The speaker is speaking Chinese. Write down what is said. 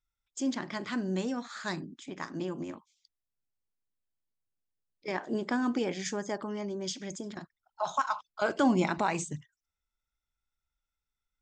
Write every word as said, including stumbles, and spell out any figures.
经常看，它没有很巨大，没有没有。对呀，你刚刚不也是说在公园里面是不是经常？哦，花呃动物园啊，不好意思，